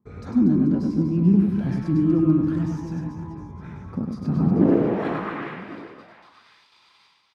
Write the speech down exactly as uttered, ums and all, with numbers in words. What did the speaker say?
sondern dass du die Luft aus den Lungen presste. Kurz darauf